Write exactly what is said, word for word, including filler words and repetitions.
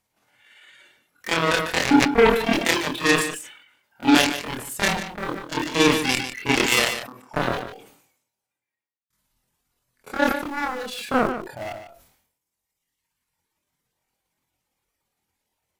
Go to importing images and make a simple and easy P D F report. First of all, a shortcut.